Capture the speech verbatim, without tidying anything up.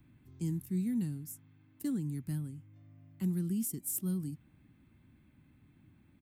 In through your nose, filling your belly, and release it slowly